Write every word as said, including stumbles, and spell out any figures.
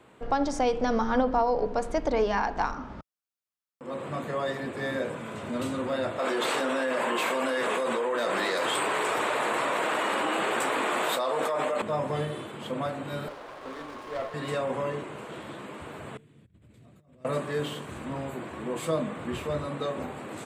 પંચ સહિતના મહાનુભાવો ઉપસ્થિત રહ્યા હતા. રત્ન કહેવાય એ રીતે નરેન્દ્રભાઈ આખા દેશને અને વિશ્વને એક દોરડે આપી રહ્યા છે. સારું કામ કરતા હોય, સમાજને આપી રહ્યા હોય, ભારત દેશનું રોશન વિશ્વની અંદર